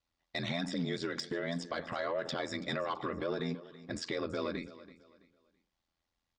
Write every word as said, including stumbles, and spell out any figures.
Enhancing user experience by prioritizing interoperability and scalability.